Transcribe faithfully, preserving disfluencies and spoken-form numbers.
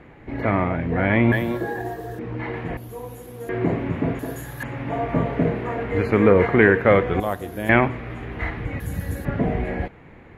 time, right? Just a little clear coat to lock it down.